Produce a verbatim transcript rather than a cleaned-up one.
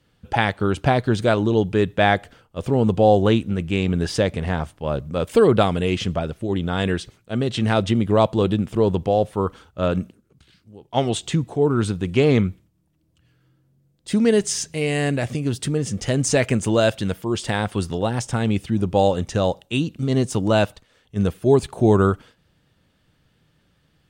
Packers. Packers got a little bit back, uh, throwing the ball late in the game in the second half, but uh, thorough domination by the 49ers. I mentioned how Jimmy Garoppolo didn't throw the ball for uh, almost two quarters of the game. Two minutes and I think it was two minutes and ten seconds left in the first half was the last time he threw the ball until eight minutes left in the fourth quarter.